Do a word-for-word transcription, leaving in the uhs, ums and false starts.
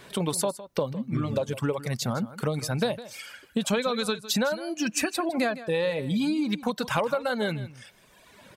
정도 썼던, 물론 나중에 돌려받긴 했지만 그런 기사인데, 이 저희가 그래서 지난주 최초 공개할 때 이 리포트 다뤄달라는